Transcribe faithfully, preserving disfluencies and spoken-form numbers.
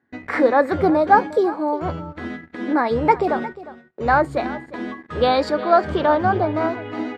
黒ずくめが基本。まあいいんだけど。なんせ、原色は嫌いなんでね。